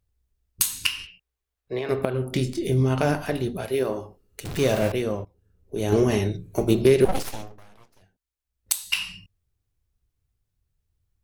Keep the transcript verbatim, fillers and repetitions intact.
Aneno palo tic I maka alip aryo ki pyera aryo wiye angwen obibedo